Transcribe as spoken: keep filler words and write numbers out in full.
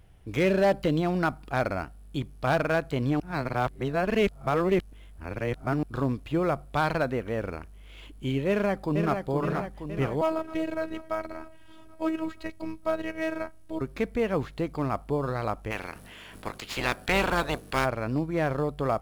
Guerra tenía una parra y Parra tenía una rápida reválvere. Arrebano rompió la parra de Guerra y Guerra con Guerra, una porra con pegó a la perra de Parra. Oiga usted, compadre Guerra, ¿por qué pega usted con la porra a la perra? Porque si la perra de Parra no hubiera roto la